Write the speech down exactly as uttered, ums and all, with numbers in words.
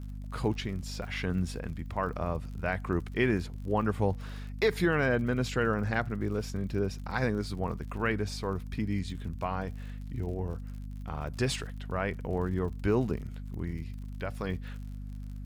coaching sessions and be part of that group. It is wonderful. If you're an administrator and happen to be listening to this, I think this is one of the greatest sort of P Ds you can buy your uh, district, right, or your building. We definitely